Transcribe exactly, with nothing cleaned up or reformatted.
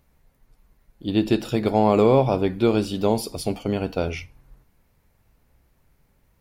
Il était très grand alors avec deux résidences à son premier étage.